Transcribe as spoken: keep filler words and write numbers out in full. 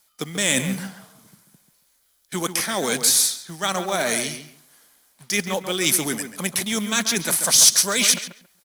the men who were cowards, who ran away, did not believe the women. I mean, can you imagine the frustration?